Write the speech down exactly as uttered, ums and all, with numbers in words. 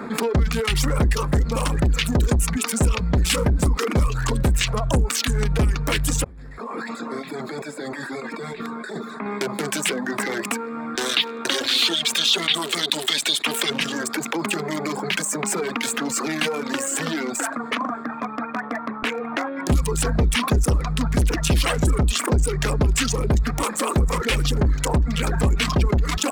Vor mir schwer krank gemacht, du trittst mich zusammen, ich hab so gelacht, konnte nicht mal aufstehen, dein Bett ist angekracht. Dein Bett ist angekracht, dein Bett ist angekracht. Du schämst dich ja nur, weil du weißt, dass du verlierst. Es braucht ja nur noch ein bisschen Zeit, bis du's realisierst. Was immer du dir sagst, du bist echt scheiße und ich weiß, ein kann man sich, weil ich mit Panzer vergleiche. Talken einfach nicht und ich